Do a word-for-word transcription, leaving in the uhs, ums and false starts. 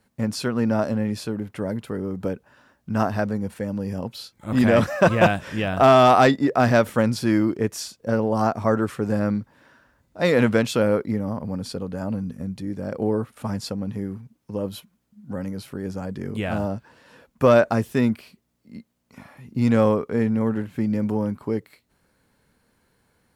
and certainly not in any sort of derogatory way, but not having a family helps. Okay. You know? yeah, yeah. Uh, I I have friends who it's a lot harder for them, I, and eventually, I, you know, I want to settle down and, and do that, or find someone who loves running as free as I do. Yeah. Uh, but I think, you know, in order to be nimble and quick,